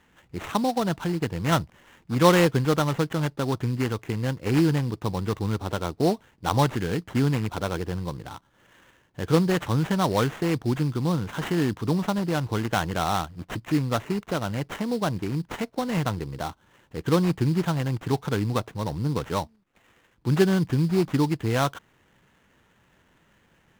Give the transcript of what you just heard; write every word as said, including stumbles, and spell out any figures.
삼억 원에 팔리게 되면 일월에 근저당을 설정했다고 등기에 적혀있는 A은행부터 먼저 돈을 받아가고 나머지를 B은행이 받아가게 되는 겁니다. 그런데 전세나 월세의 보증금은 사실 부동산에 대한 권리가 아니라 집주인과 세입자 간의 채무관계인 채권에 해당됩니다. 그러니 등기상에는 기록할 의무 같은 건 없는 거죠. 문제는 등기에 기록이 돼야